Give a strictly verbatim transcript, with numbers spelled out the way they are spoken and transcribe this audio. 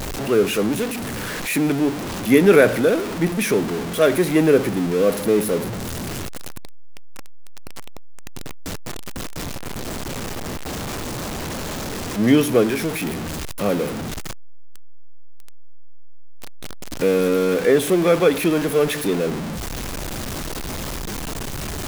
yarışan müzik. Şimdi bu yeni raple bitmiş oldu. Herkes yeni rap'i dinliyor artık, neyse adı. Muse bence çok iyi. Hala. Ee, en son galiba iki yıl önce falan çıktı yeni albüm.